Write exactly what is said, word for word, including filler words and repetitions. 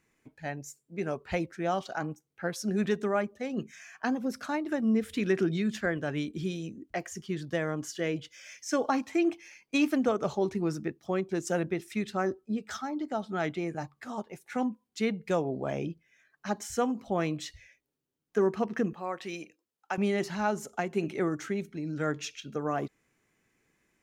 Pence, you know, patriot and person who did the right thing. And it was kind of a nifty little U-turn that he he executed there on stage. So I think even though the whole thing was a bit pointless and a bit futile, you kind of got an idea that, God, if Trump did go away, at some point, the Republican Party, I mean, it has, I think, irretrievably lurched to the right.